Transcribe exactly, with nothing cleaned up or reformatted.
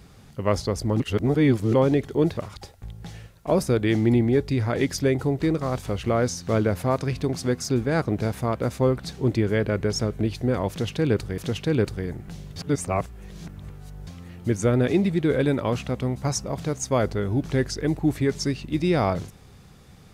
was das Monitoring beschleunigt und wacht. Außerdem minimiert die H X-Lenkung den Radverschleiß, weil der Fahrtrichtungswechsel während der Fahrt erfolgt und die Räder deshalb nicht mehr auf der Stelle drehen. Mit seiner individuellen Ausstattung passt auch der zweite Hubtex M Q vierzig ideal.